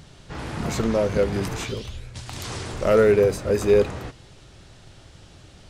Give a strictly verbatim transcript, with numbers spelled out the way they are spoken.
I should not have used the shield. Ah, there it is. I see it.